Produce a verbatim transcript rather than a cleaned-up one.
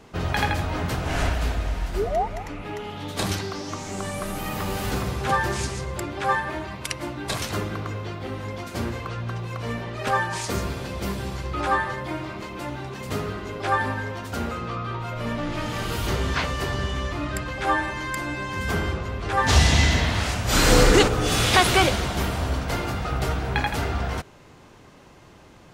助かる。